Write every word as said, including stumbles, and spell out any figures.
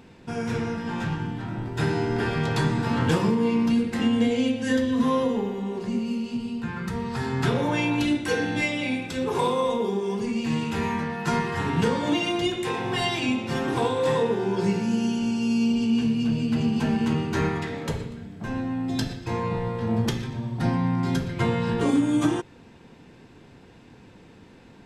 Knowing you can make them holy, knowing you can make them holy, knowing you can make them holy. Ooh.